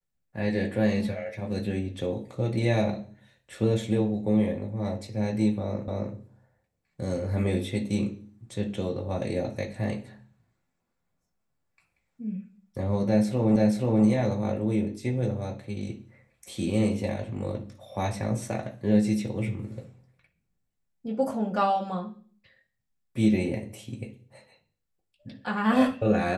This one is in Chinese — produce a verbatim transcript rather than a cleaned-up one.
挨着转一圈儿差不多就一周。克罗地亚除了十六湖公园的话，其他地方嗯还没有确定，这周的话也要再看一看。嗯。然后在斯洛文在斯洛文尼亚的话，如果有机会的话，可以体验一下什么滑翔伞、热气球什么的，你不恐高吗？闭着眼体验。啊，都来